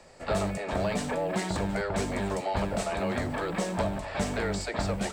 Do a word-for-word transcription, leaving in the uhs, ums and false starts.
done in length all week, so bear with me for a moment, and I know you've heard them, but there are six subjects.